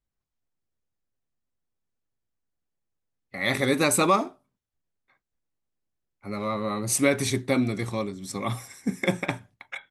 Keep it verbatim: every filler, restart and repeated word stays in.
يعني هي خليتها سبعة. انا ما, ما ما سمعتش التامنة دي خالص بصراحة.